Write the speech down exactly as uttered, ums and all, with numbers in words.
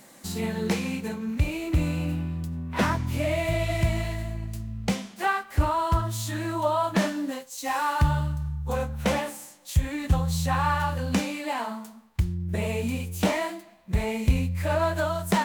千里的秘密 App 点 com 是我们的家 WordPress 驱动下的力量，每一天每一刻都在